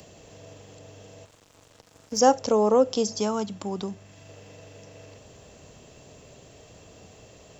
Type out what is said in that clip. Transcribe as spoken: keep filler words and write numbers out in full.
завтра уроки сделать буду